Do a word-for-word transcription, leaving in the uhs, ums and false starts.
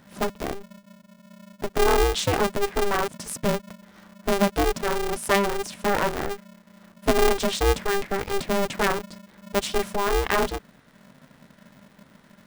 flickered. But the moment she opened her mouth to speak, the wicked tongue was silenced forever, for the magician turned her into a trout, which he flung out